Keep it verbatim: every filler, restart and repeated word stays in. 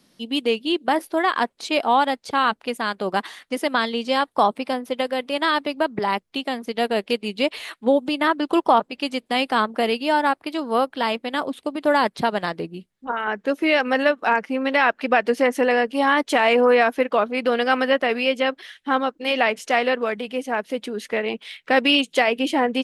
भी देगी, बस थोड़ा अच्छे और अच्छा आपके साथ होगा। जैसे मान लीजिए आप कॉफी कंसिडर करती है ना, आप एक बार ब्लैक टी कंसिडर करके दीजिए। वो भी ना बिल्कुल कॉफी के जितना ही काम करेगी और आपके जो वर्क लाइफ है ना उसको भी थोड़ा अच्छा बना देगी। हाँ, तो फिर मतलब आखिरी में ना आपकी बातों से ऐसा लगा कि हाँ, चाय हो या फिर कॉफी, दोनों का मजा तभी है जब हम अपने लाइफस्टाइल और बॉडी के हिसाब से चूज करें। कभी चाय की शांति